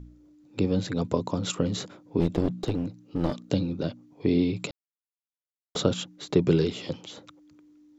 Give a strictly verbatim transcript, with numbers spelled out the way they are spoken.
Given Singapore constraints, we do think not think that we can follow such stipulations.